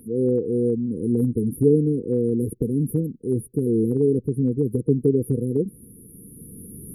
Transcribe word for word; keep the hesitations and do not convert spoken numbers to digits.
Eh, eh, la intención o eh, la esperanza es que a lo largo de los próximos días, ya con todo cerrado,